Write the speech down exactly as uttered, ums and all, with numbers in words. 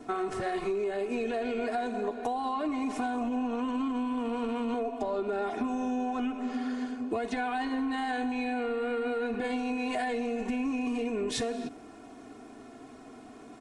فهي إلى الأذقان فهم مقمحون وجعلنا من بين أيديهم سدا